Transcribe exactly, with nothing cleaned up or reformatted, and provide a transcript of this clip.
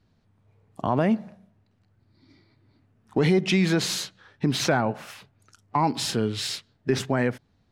Are they? Well, here Jesus himself answers this way of